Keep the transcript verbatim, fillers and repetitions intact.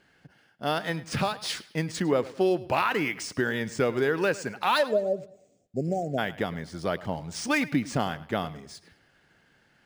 uh, and touch into a full body experience over there. Listen, I love the night-night gummies, as I call them, the sleepy time gummies.